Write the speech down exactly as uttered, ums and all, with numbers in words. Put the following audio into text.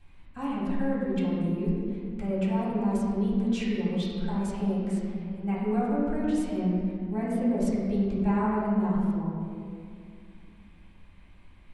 I have heard, rejoined the youth, that a dragon lies beneath the tree on which the prize hangs, and that whoever approaches him runs the risk of being devoured in a mouthful.